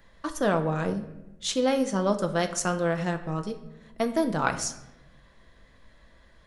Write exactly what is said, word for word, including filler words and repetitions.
After a while, she lays a lot of eggs under her body and then dies.